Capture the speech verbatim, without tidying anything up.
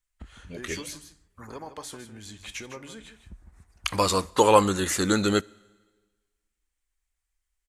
Et Ok. je suis aussi vraiment passionné de musique. Tu aimes la musique? Bah, j'adore la musique, c'est l'une de mes